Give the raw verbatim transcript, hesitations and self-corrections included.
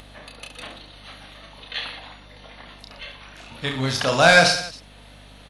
It was the last